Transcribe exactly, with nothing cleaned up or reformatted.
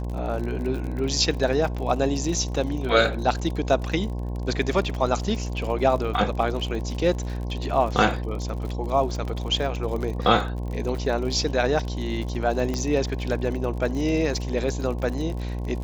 euh, le, le logiciel derrière pour analyser si tu as mis le- Ouais, l'article que tu as pris. Parce que des fois, tu prends un article, tu regardes, euh, ouais, par exemple sur l'étiquette, tu dis ah, c'est ouais, un peu, c'est un peu trop gras ou c'est un peu trop cher, je le remets. ouais, Et donc, il y a un logiciel derrière qui, qui va analyser est-ce que tu l'as bien mis dans le panier, est-ce qu'il est resté dans le panier, et